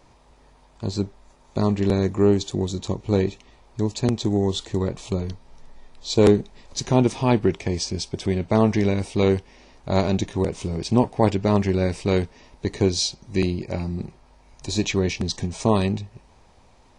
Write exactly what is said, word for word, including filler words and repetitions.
As the boundary layer grows towards the top plate, you'll tend towards couette flow. So it's a kind of hybrid case, this, between a boundary layer flow uh, and a couette flow. It's not quite a boundary layer flow because the, um, the situation is confined